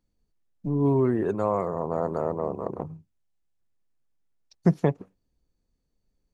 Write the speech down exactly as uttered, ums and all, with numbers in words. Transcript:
Uy, no, no, no, no, no, no, no.